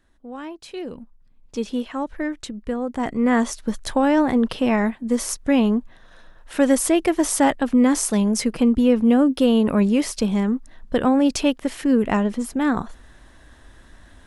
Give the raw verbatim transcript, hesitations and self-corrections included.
Why too did he help her to build that nest with toil and care this spring, for the sake of a set of nestlings who can be of no gain or use to him, but only take the food out of his mouth?